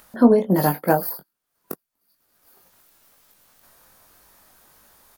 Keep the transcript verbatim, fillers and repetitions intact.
Cywir yn yr arbrawf.